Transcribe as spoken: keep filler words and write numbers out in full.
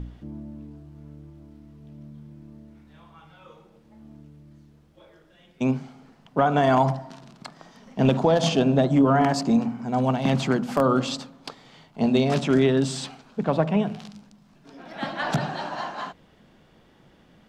Right now, and the question that you are asking, and I want to answer it first, and the answer is because I can.